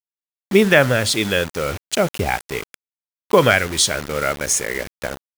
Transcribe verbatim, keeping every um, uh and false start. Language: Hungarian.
Minden más innentől csak játék. Komáromi Sándorral beszélgettem.